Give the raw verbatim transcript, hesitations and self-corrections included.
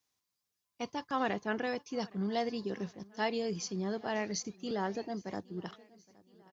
Estas cámaras están revestidas con un ladrillo refractario diseñado para resistir las altas temperaturas.